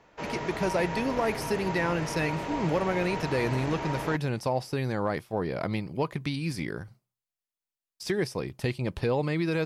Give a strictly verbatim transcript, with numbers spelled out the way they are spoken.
like it because I do like sitting down and saying, hmm, what am I going to eat today? And then you look in the fridge and it's all sitting there right for you. I mean, what could be easier? Seriously, taking a pill maybe that has